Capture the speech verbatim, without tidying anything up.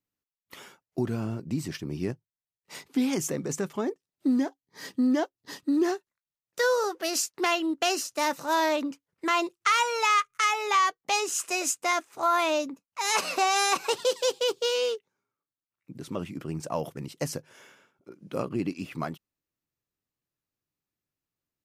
Oder diese Stimme hier. Wer ist dein bester Freund? Na, na, na? Du bist mein bester Freund. Mein aller, allerbestester Freund. Das mache ich übrigens auch, wenn ich esse. Da rede ich manchmal.